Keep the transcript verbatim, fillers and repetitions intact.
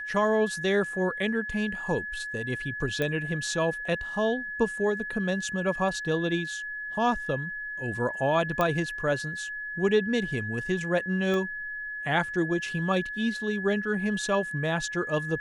Charles therefore entertained hopes that if he presented himself at Hull before the commencement of hostilities, Hotham, overawed by his presence, would admit him with his retinue, after which he might easily render himself master of the